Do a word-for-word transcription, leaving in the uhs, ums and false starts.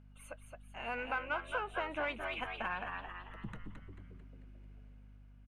And I'm not sure if androids get that.